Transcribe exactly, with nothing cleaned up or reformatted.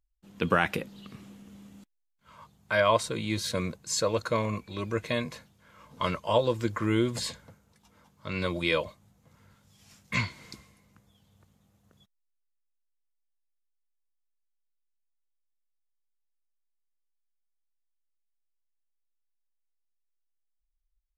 the bracket. I also use some silicone lubricant on all of the grooves on the wheel.